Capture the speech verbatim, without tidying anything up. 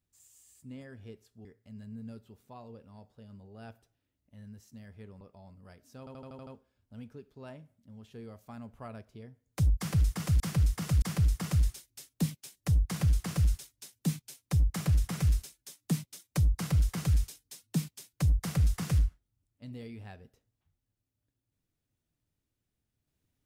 snare hits will, and then the notes will follow it and all play on the left, and then the snare hit will all on the right. So let me click play, and we'll show you our final product here. And there you have it.